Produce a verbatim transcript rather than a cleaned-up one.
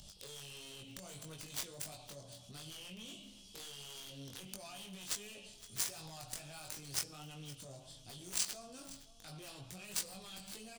e poi come ti dicevo ho fatto Miami e, e poi invece siamo atterrati insieme a un amico a Houston, abbiamo preso la macchina